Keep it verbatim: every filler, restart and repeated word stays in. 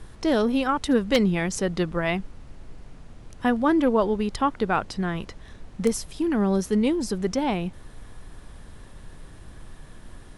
"Still, he ought to have been here," said Debray. "I wonder what will be talked about tonight. This funeral is the news of the day."